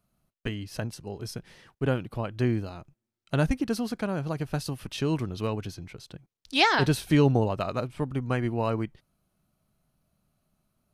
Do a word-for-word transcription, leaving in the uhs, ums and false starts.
be sensible. Is that we don't quite do that. And I think it does also kind of like a festival for children as well, which is interesting. Yeah. It does feel more like that. That's probably maybe why we...